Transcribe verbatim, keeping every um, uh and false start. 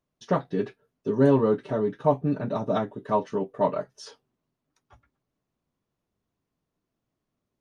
constructed, the railroad carried cotton and other agricultural products.